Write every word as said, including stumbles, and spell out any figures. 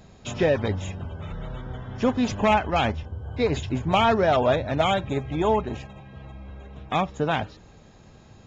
disturbance. Chucky's quite right. This is my railway and I give the orders. After that,